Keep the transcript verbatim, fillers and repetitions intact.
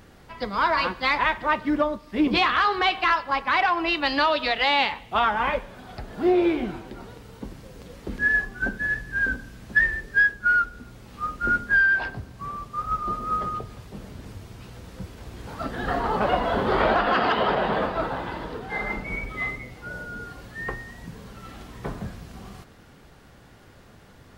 All right, sir. Act like you don't see me. Yeah, I'll make out like I don't even know you're there. All right. Please.